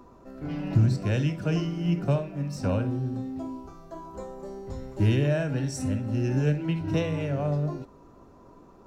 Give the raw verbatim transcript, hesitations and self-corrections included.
Du skal i krig, kongen Sol. Det er vel sandheden, min kære.